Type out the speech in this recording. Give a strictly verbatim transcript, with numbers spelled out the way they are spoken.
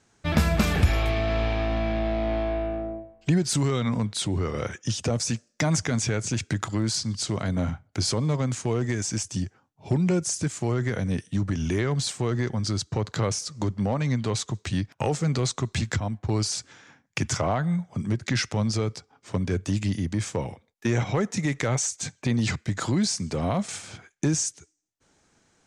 Liebe Zuhörerinnen und Zuhörer, ich darf Sie ganz, ganz herzlich begrüßen zu einer besonderen Folge. Es ist die hundertste Folge, eine Jubiläumsfolge unseres Podcasts Good Morning Endoskopie auf Endoskopie Campus, getragen und mitgesponsert von der D G E B V. Der heutige Gast, den ich begrüßen darf, ist